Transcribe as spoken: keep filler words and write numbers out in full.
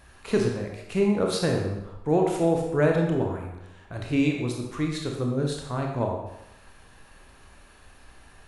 Kilhedek, king of Salem, brought forth bread and wine, and he was the priest of the Most High God.